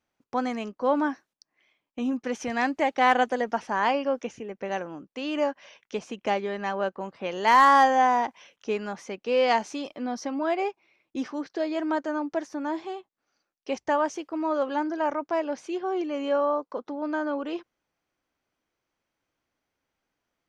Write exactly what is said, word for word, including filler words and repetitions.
ponen en coma. Es impresionante, a cada rato le pasa algo, que si le pegaron un tiro, que si cayó en agua congelada, que no sé qué, así, no se muere. Y justo ayer matan a un personaje que estaba así como doblando la ropa de los hijos y le dio, tuvo un aneurisma.